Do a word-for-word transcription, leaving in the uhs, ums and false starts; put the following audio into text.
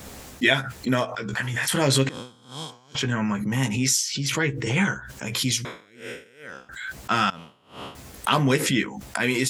Yeah, you know, I mean, that's what I was looking at. I'm like, man, he's he's right there. Like he's right there. Um, I'm with you. I mean,